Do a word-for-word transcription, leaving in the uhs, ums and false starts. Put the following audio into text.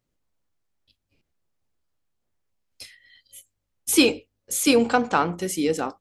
Sì, sì, un cantante, sì, esatto.